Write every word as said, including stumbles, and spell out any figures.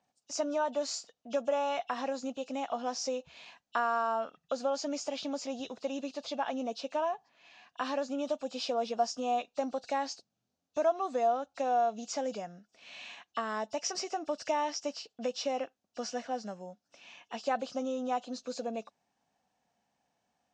jsem měla dost dobré a hrozně pěkné ohlasy a ozvalo se mi strašně moc lidí, u kterých bych to třeba ani nečekala a hrozně mě to potěšilo, že vlastně ten podcast promluvil k více lidem. A tak jsem si ten podcast teď večer poslechla znovu a chtěla bych na něj nějakým způsobem jako